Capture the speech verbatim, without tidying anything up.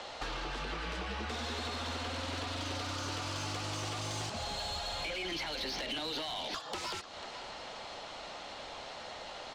Alien intelligence that knows all.